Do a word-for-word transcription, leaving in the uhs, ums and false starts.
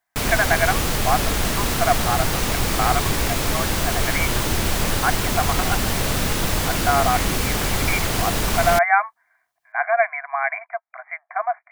ఇక్కడ నగరం స్వాతంత్రోత్తర భారతదేశ ప్రారంభ నగరే अन्यतमः अन्ताराष्ट्रीय मातृकलायां नगर निर्माणे च प्रसिद्धमस्ति।